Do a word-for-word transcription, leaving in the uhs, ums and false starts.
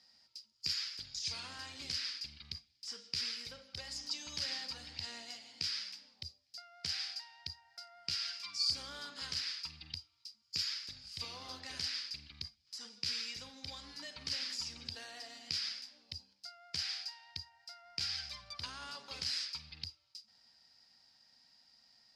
Trying to be the best you ever had. Somehow forgot to be the one that makes you laugh. I was